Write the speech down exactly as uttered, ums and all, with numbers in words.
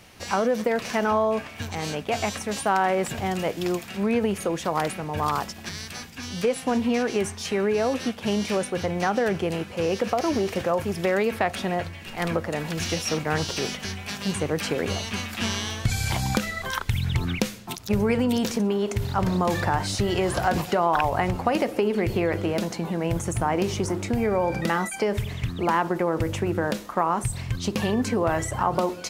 out of their kennel and they get exercise and that you really socialize them a lot. This one here is Cheerio. He came to us with another guinea pig about a week ago. He's very affectionate, and look at him, he's just so darn cute. Consider Cheerio. You really need to meet a Mocha. She is a doll and quite a favorite here at the Edmonton Humane Society. She's a two-year-old Mastiff Labrador Retriever cross. She came to us about